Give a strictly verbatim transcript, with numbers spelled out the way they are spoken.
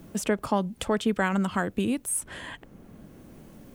a strip called Torchy Brown and the Heartbeats.